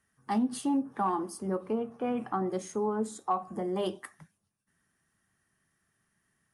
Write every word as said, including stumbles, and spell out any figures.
Ancient tombs located on the shores of the lake.